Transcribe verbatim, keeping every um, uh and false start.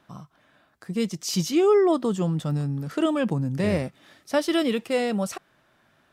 아, 그게 이제 지지율로도 좀 저는 흐름을 보는데 네. 사실은 이렇게 뭐 사...